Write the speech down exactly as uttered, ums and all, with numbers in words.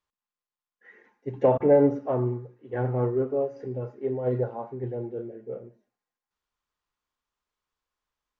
Die Docklands am Yarra River sind das ehemalige Hafengelände Melbournes.